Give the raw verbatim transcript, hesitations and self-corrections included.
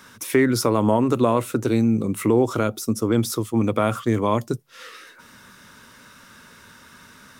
viele Salamanderlarven drin und Flohkrebs und so, wie man es so von einem Bächli erwartet.